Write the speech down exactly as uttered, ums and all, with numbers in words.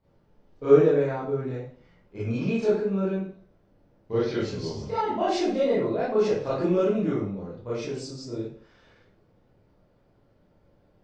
Öyle veya böyle. E, milli takımların başarısız olması. Yani başarı genel olarak başarı. Takımların diyorum bu arada. Başarısızlığı.